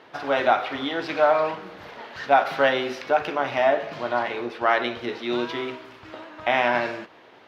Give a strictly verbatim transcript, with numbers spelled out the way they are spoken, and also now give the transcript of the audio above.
Passed away about three years ago. That phrase stuck in my head when I was writing his eulogy, and